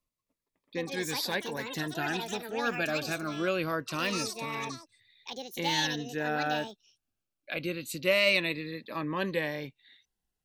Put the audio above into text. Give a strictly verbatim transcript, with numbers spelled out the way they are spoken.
been through the cycle like ten times before, but I was having a really hard time this time. I did it today and, and I did it on Monday. I did it today and I did it on Monday.